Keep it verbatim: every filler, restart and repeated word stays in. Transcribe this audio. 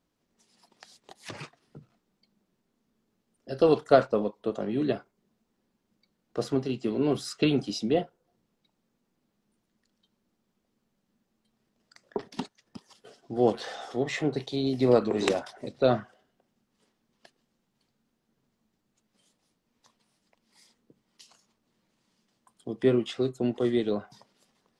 Это вот карта, вот кто там, Юля. Посмотрите, ну, скриньте себе. Вот, в общем, такие дела, друзья. Это вот первый человек, кому поверила.